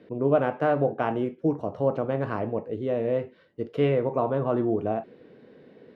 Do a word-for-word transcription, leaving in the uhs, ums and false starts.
มึงรู้ป่ะนัดถ้าวงการนี้พูดขอโทษแล้วแม่งหายหมดไอ้เหี้ยเอ้ยเย็ดเข้พวกเราแม่งฮอลลีวูดแล้ว